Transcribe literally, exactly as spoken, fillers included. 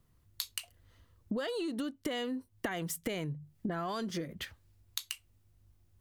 When you do ten times ten na hundred.